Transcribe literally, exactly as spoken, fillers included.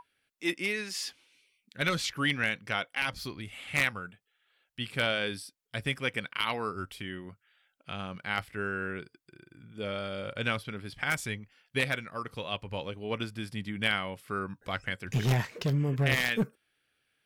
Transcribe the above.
it is. I know Screen Rant got absolutely hammered because I think like an hour or two um, after the announcement of his passing, they had an article up about like, well, what does Disney do now for Black Panther two? Yeah, give him a break. And